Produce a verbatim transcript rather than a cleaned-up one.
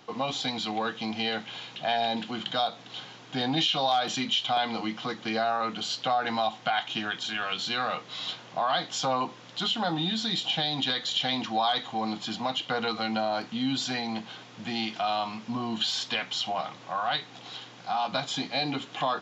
But most things are working here, and we've got the initialize each time that we click the arrow to start him off back here at zero, zero. All right, so just remember, use these change X, change Y coordinates is much better than uh, using the um, move steps one. All right, uh, that's the end of part